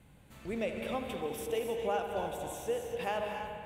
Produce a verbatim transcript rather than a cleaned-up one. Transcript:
We make comfortable, stable platforms to sit, paddle,